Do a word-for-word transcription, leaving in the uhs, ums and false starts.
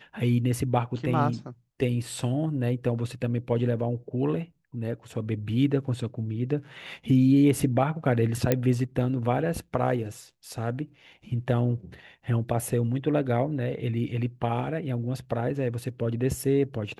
Aí nesse barco Que tem, massa. tem som, né? Então você também pode levar um cooler, né? Com sua bebida, com sua comida. E esse barco, cara, ele sai visitando várias praias, sabe? Então é um passeio muito legal, né? Ele, ele para em algumas praias, aí você pode descer, pode